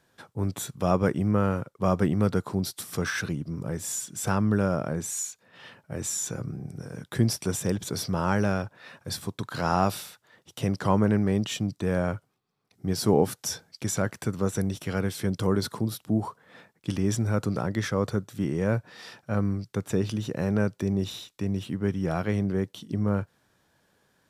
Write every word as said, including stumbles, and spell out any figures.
und war aber immer, war aber immer der Kunst verschrieben. Als Sammler, als, als ähm, äh, Künstler selbst, als Maler, als Fotograf. Ich kenne kaum einen Menschen, der mir so oft gesagt hat, was er nicht gerade für ein tolles Kunstbuch gelesen hat und angeschaut hat, wie er. Ähm, tatsächlich einer, den ich, den ich über die Jahre hinweg immer